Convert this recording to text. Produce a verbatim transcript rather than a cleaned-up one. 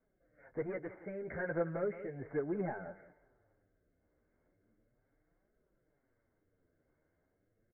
that he had the same kind of emotions that we have.